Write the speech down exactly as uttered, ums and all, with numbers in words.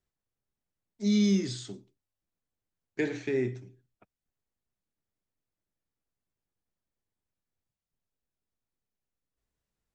Isso, perfeito.